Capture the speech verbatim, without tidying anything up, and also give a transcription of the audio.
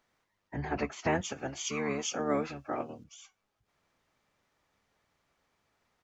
and had extensive and serious erosion problems.